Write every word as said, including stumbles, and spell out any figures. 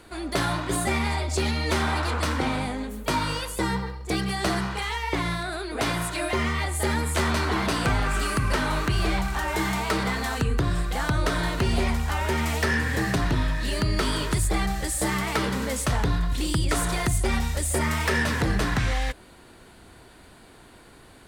Don't be sad, you know you're the man. Face up, take a look around. Rest your eyes on somebody else. You gon' be alright. I know you don't wanna be alright. You need to step aside, mister. Please just step aside.